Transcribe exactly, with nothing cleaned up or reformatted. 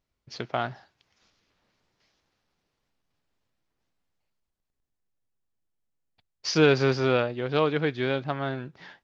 吃饭。是是是，有时候就会觉得他们